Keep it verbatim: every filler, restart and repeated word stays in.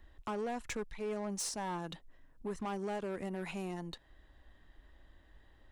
I left her pale and sad, with my letter in her hand.